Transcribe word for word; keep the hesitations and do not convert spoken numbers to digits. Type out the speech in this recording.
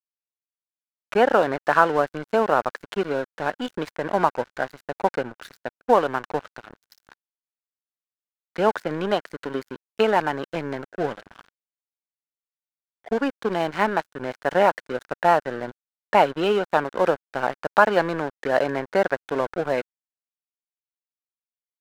Kerroin, että haluaisin seuraavaksi kirjoittaa ihmisten omakohtaisista kokemuksista kuoleman kohtaamisessa. Teoksen nimeksi tulisi Elämäni ennen kuolemaa. Huvittuneen hämmästyneestä reaktiosta päätellen Päivi ei osannut odottaa, että paria minuuttia ennen tervetulopuheita